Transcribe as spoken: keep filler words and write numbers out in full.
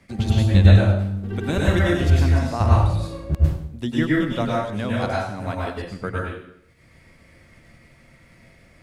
Just making it up. But then everything just kind of stops. The European doctors know how to sound like it's converted.